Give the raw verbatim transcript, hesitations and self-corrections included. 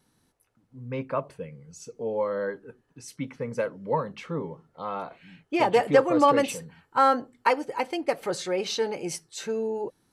make up things or speak things that weren't true? Uh, yeah, there, there were moments. Um, I was. I think that frustration is too